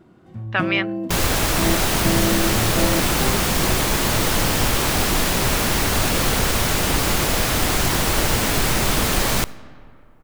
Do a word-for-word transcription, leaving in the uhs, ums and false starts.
También.